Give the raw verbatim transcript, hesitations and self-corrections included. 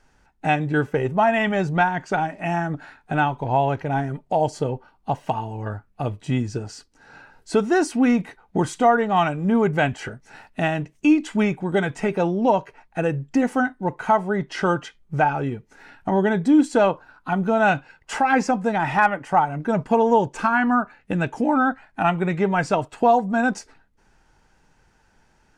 and your faith. My name is Max. I am an alcoholic, and I am also a follower of Jesus. So this week, we're starting on a new adventure, and each week we're going to take a look at a different Recovery Church value. And we're going to do so, I'm going to try something I haven't tried. I'm going to put a little timer in the corner, and I'm going to give myself twelve minutes